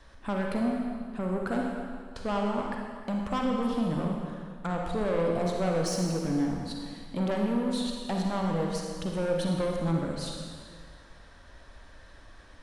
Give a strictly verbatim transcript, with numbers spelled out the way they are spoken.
Hurricane, Haruka, Tlaloc, and probably Hino are plural as well as singular nouns, and are used as nominatives to verbs in both numbers.